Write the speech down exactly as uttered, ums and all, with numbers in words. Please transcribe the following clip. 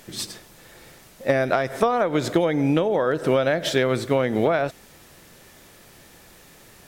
And I thought I was going north when actually I was going west.